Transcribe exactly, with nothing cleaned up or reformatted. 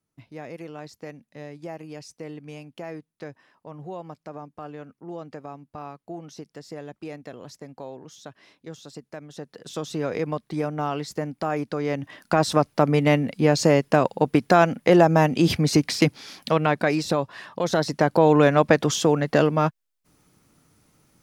ja erilaisten järjestelmien käyttö on huomattavan paljon luontevampaa kuin sitten siellä pienten lasten koulussa, jossa sitten tämmöiset sosioemotionaalisten taitojen kasvattaminen ja se, että opitaan elämään ihmisiksi, on aika iso osa sitä koulujen opetussuunnitelmaa.